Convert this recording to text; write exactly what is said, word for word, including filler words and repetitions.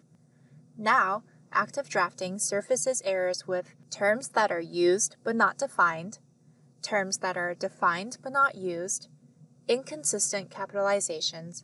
Now, active drafting surfaces errors with terms that are used but not defined, terms that are defined but not used, inconsistent capitalizations,